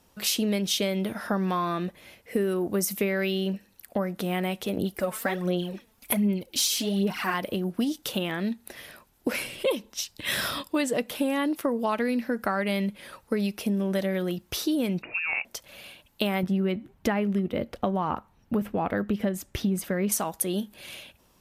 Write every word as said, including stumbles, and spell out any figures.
She mentioned her mom, who was very organic and eco-friendly, and she had a wheat can, which was a can for watering her garden where you can literally pee into it, and you would dilute it a lot with water because pee is very salty.